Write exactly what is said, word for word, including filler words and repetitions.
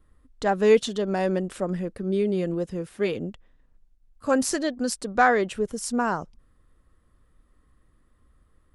diverted a moment from her communion with her friend, considered Mister Burrage with a smile.